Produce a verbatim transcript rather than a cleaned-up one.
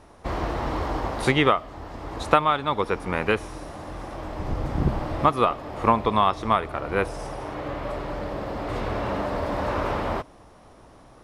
次は下回りのご説明です。まずはフロントの足回りからです。